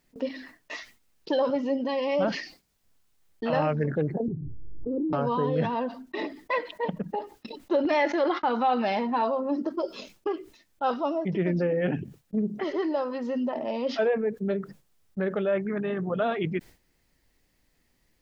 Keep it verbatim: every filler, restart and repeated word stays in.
Love is in the हाँ air. हाँ, love. बिल्कुल सही। हाँ वाह सही है। यार। तुमने ऐसे बोला हवा में, हवा में तो हवा में इट तो इज इन द कुछ air. Love is in the air. अरे मेरे मेरे मेरे को लगा कि मैंने बोला इट इज